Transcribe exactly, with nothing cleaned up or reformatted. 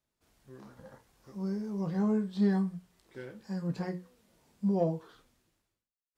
We, we'll go to the gym. Okay. And we take walks.